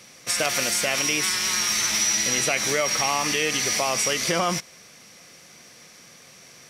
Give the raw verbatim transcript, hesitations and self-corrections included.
stuff in the seventies. And he's like real calm, dude. You can fall asleep to him.